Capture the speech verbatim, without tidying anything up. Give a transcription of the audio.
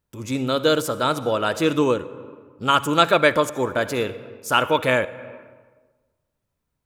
तुजी नदर सदांच बॉलाचेर दवर. नाचूं नाका बेठोच कोर्टाचेर. सारको खेळ.